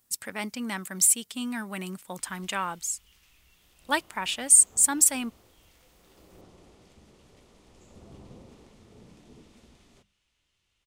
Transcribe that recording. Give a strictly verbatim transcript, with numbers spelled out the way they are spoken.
is preventing them from seeking or winning full-time jobs. Like Precious, some say